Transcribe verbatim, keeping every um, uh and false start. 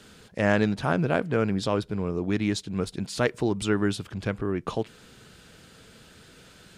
And in the time that I've known him, he's always been one of the wittiest and most insightful observers of contemporary culture.